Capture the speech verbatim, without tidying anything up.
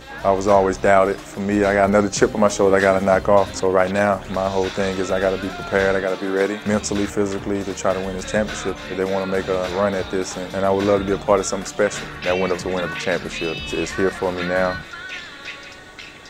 I was always doubted. For me, I got another chip on my shoulder I got to knock off. So right now, my whole thing is I got to be prepared, I got to be ready, mentally, physically, to try to win this championship. If they want to make a run at this, and, and I would love to be a part of something special. That went up to win the championship. It's here for me now.